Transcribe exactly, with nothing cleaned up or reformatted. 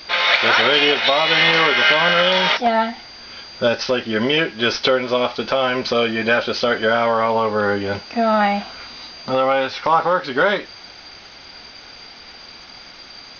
If the radio's bothering you or the phone rings? Yeah. That's like your mute just turns off the time, so you'd have to start your hour all over again. Why? Otherwise, the clock works great.